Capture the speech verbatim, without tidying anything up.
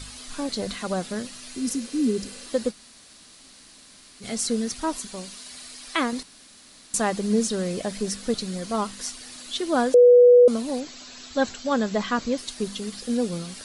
parted, however, it was agreed that the as soon as possible, and, beside the misery of his quitting their box, she was, on the whole, left one of the happiest creatures in the world.